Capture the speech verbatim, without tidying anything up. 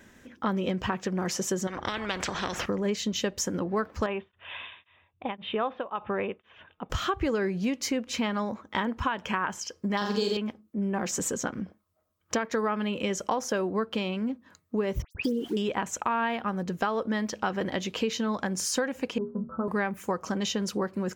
on the impact of narcissism on mental health, relationships, in the workplace. And she also operates a popular YouTube channel and podcast, Navigating Narcissism. Doctor Ramani is also working with P E S I on the development of an educational and certification program for clinicians working with